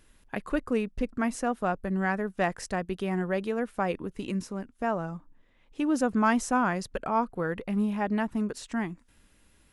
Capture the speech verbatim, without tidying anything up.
I quickly picked myself up, and rather vexed I began a regular fight with the insolent fellow. He was of my size, but awkward, and he had nothing but strength.